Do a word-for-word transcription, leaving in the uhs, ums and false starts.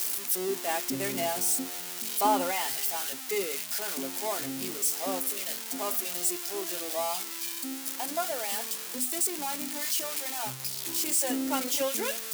food back to their nests. Father Ant had found a big kernel of corn, and he was huffing and puffing as he pulled it along. And Mother Ant was busy lining her children up. She said, "Come, children,